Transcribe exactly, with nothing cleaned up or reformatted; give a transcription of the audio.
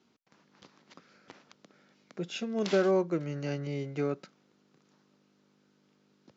почему дорога меня не идет